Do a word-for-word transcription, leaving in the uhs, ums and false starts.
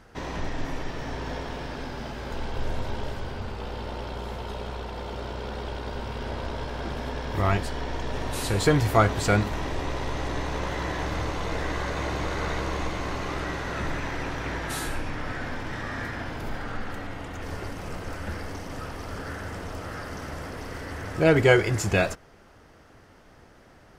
Right, so seventy-five percent. There we go, into debt.